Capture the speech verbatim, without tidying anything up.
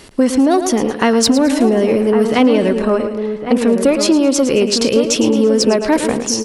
With Milton, I was more familiar than with any other poet, and from thirteen years of age to eighteen he was my preference.